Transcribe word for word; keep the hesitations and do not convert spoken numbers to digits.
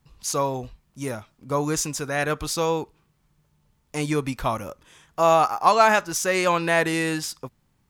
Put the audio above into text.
So, yeah, go listen to that episode and you'll be caught up. Uh, all I have to say on that is